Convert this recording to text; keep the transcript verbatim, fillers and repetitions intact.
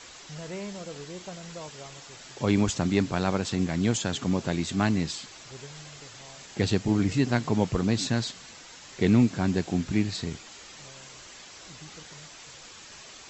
Oímos también palabras engañosas como talismanes que se publicitan como promesas que nunca han de cumplirse.